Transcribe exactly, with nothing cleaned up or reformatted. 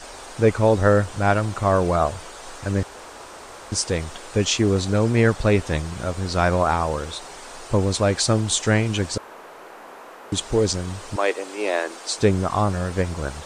They called her Madame Carwell, and they instinct that she was no mere plaything of his idle hours, but was like some strange exotic whose poison might in the end sting the honor of England.